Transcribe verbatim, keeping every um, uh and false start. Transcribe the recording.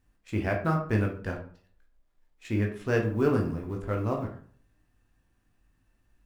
She had not been abducted. She had fled willingly with her lover.